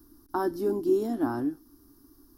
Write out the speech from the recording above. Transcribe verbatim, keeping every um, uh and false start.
adjungerar